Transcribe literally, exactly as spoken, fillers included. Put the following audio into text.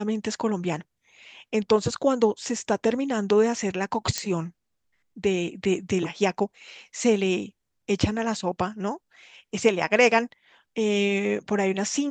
es colombiano. Entonces, cuando se está terminando de hacer la cocción de, de, del ajiaco, se le echan a la sopa, ¿no? Y se le agregan eh, por ahí unas